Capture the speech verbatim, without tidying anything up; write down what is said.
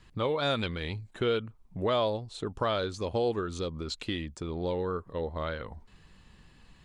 No enemy could well surprise the holders of this key to the lower Ohio.